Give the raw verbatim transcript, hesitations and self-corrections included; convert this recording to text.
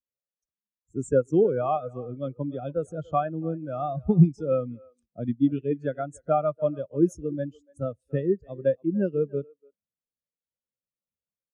Es ist ja so, ja, also irgendwann kommen die Alterserscheinungen, ja, und ähm, die Bibel redet ja ganz klar davon, der äußere Mensch zerfällt, aber der innere wird